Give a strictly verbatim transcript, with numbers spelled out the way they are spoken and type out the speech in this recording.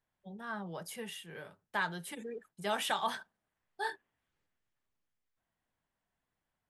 哦那我确实打的确实比较少。